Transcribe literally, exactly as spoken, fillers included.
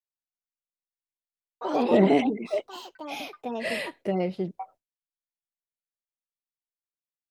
对，对，是